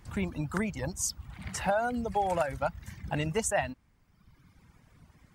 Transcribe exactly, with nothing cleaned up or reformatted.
cream ingredients, turn the ball over, and in this end,